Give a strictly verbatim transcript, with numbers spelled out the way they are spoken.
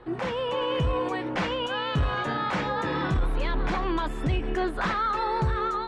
Be with me. See, I put my sneakers on.